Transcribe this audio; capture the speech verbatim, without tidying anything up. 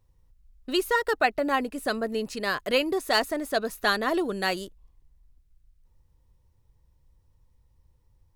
విశాఖ పట్టణానికి సంబంధించిన రెండు శాసనసభ స్థానాలు ఉన్నాయి.